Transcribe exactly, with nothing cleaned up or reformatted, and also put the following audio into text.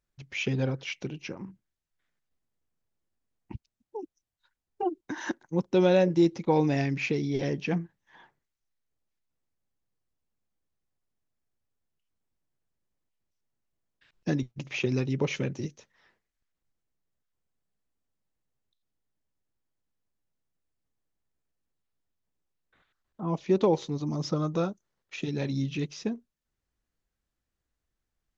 Bir şeyler atıştıracağım. Muhtemelen diyetik olmayan bir şey yiyeceğim. Yani git bir şeyler iyi, boş ver diyet. Afiyet olsun o zaman sana da, bir şeyler yiyeceksin.